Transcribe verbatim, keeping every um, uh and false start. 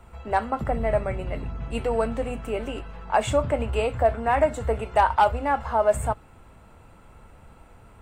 ನಮ್ಮ ಕನ್ನಡ ಮಣ್ಣಿನಲ್ಲಿ ಇದು ಒಂದು ರೀತಿಯಲ್ಲಿ ಅಶೋಕನಿಗೆ ಕರುನಾಡ ಜೊತೆಗಿದ್ದ ಅವಿನಾಭಾವ